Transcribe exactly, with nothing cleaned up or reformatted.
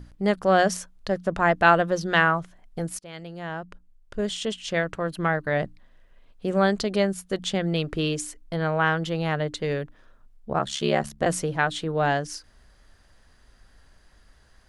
Nicholas took the pipe out of his mouth and, standing up, pushed his chair towards Margaret. He leant against the chimney-piece in a lounging attitude while she asked Bessie how she was.